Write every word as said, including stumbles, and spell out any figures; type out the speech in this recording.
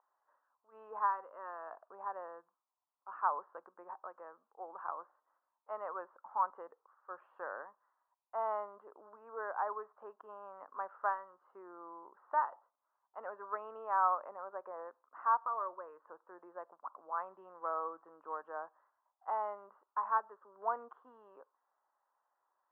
we had a we had a a house, like a big like a old house, and it was haunted for sure. And we were I was taking my friend to set, and it was rainy out, and it was like a half hour away, so through these like winding roads in Georgia. And I had this one key